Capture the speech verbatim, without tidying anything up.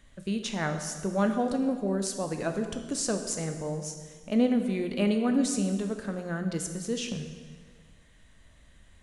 Of each house, the one holding the horse while the other took the soap samples and interviewed anyone who seemed of a coming-on disposition.